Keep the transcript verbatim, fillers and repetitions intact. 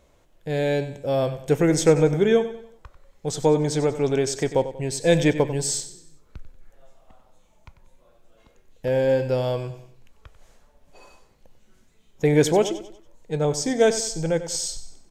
And um, don't forget to subscribe and like the video. Also follow me on Instagram for the latest K-pop news and J-pop news. And um, thank you guys for watching. And I'll see you guys in the next